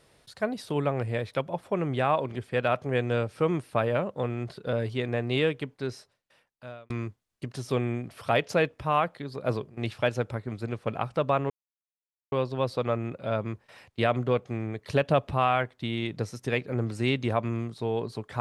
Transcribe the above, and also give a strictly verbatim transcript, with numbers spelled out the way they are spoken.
Ist gar nicht so lange her. Ich glaube auch vor 'nem Jahr ungefähr, da hatten wir 'ne Firmenfeier und, äh, hier in der Nähe gibt es ähm, gibt es so 'n Freizeitpark, so also nicht Freizeitpark im Sinne von Achterbahn oder so was, sondern, ähm, die haben dort 'n Kletterpark, die das ist direkt an 'nem See, die haben so so